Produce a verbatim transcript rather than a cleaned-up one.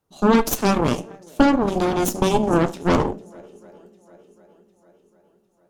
Horrocks Highway, formerly known as Main North Road.